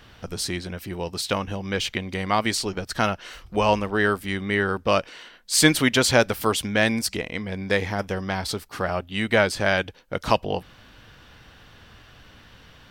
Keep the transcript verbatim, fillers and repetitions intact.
of the season, if you will, the Stonehill, Michigan game. Obviously, that's kind of well in the rear view mirror, but since we just had the first men's game and they had their massive crowd, you guys had a couple of